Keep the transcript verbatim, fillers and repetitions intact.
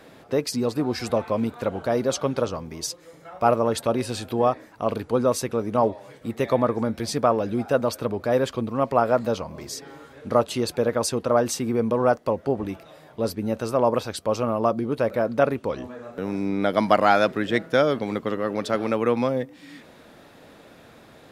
Text i els dibuixos del còmic Trabucaires contra zombis. Part de la història se situa al Ripoll del segle dinou i té com a argument principal la lluita dels trabucaires contra una plaga de zombis. Rocchi espera que el seu treball sigui ben valorat pel públic. Les vinyetes de l'obra s'exposen a la biblioteca de Ripoll. Una gambarrada de projecte, com una cosa que va començar com una broma.